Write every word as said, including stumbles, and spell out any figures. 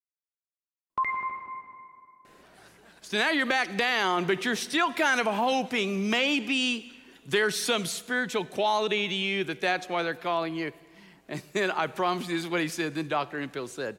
So now you're back down, but you're still kind of hoping maybe there's some spiritual quality to you that that's why they're calling you. And then I promise you this is what he said. Then Doctor Enfield said,